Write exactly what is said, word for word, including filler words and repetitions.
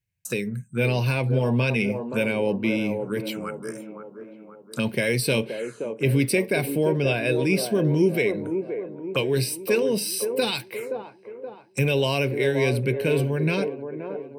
then I'll have more money than I will be rich one day. Okay, so if we take that formula, at least we're moving, but we're still stuck in a lot of areas because we're not